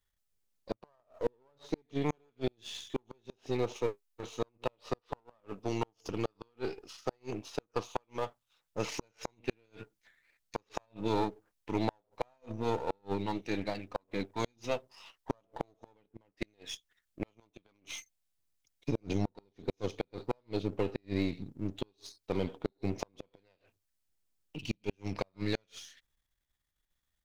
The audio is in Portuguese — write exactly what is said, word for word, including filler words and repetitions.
Epá, eu acho que é a primeira vez que eu vejo assim na seleção estar-se a falar de um novo treinador sem, de certa forma, a seleção ter passado por um mau bocado ou não ter ganho qualquer coisa. Claro que com o Roberto Martínez nós não tivemos, tivemos uma qualificação espetacular, mas a partir daí notou-se também porque começámos a apanhar equipas um bocado melhores